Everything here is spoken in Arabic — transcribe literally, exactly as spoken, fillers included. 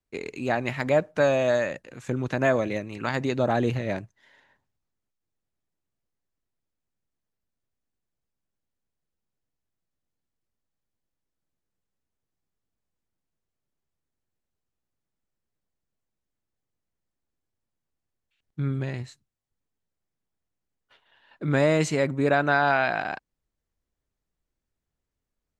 يعني حاجات آه، في المتناول، يعني الواحد يقدر عليها يعني. ماشي. ماشي يا كبير، انا